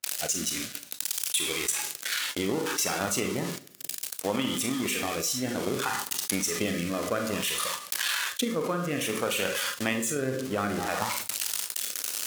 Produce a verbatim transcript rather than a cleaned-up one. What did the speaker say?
啊进行。举个例子，比如想要戒烟，我们已经意识到了吸烟的危害，并且辨明了关键时刻。这个关键时刻是每次压力太大，